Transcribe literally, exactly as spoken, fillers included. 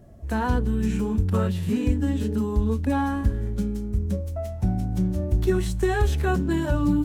Conectados junto às vidas do lugar que os teus cabelos